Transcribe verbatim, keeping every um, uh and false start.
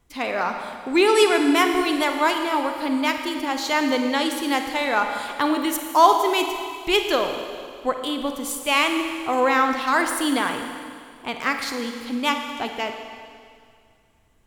Torah, really remembering that right now we're connecting to Hashem, the Nisin HaTorah, and with this ultimate bittul, we're able to stand around Har Sinai and actually connect like that